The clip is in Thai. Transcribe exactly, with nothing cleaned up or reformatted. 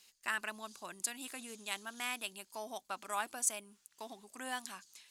การประมวลผลเจ้าหน้าที่ก็ยืนยันว่าแม่เด็กเนี่ยโกหกแบบร้อยเปอร์เซ็นต์โกหกทุกเรื่องค่ะ